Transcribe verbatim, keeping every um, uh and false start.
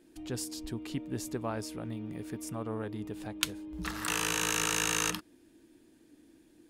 just to keep this device running if it's not already defective.